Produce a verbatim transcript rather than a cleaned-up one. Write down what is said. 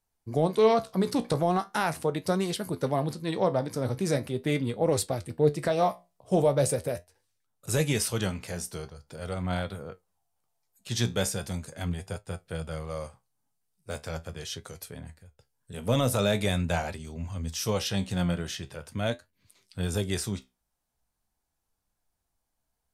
gondolat, amit tudta volna átfordítani, és meg tudta volna mutatni, hogy Orbán Viktornak a tizenkét évnyi orosz párti politikája hova vezetett. Az egész hogyan kezdődött? Erről már kicsit beszéltünk, említetted például a letelepedési kötvényeket. Ugye van az a legendárium, amit soha senki nem erősített meg, hogy az egész úgy